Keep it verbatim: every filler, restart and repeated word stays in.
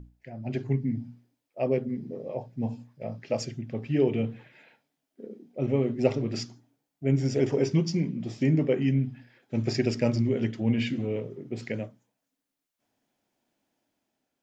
ja, manche Kunden arbeiten auch noch ja, klassisch mit Papier oder, also wie gesagt, aber das, wenn Sie das L V S nutzen, und das sehen wir bei Ihnen, dann passiert das Ganze nur elektronisch über, über Scanner.